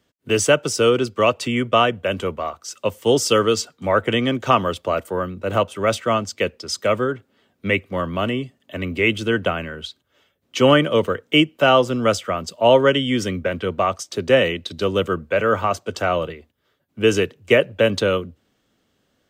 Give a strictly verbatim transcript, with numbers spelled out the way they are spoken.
This episode is brought to you by Bento Box, a full-service marketing and commerce platform that helps restaurants get discovered, make more money, and engage their diners. Join over eight thousand restaurants already using Bento Box today to deliver better hospitality. Visit get bento